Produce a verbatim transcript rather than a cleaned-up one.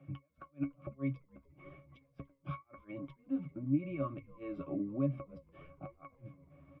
Great, great. Jessica Podrin, Creative Medium is with us. Uh,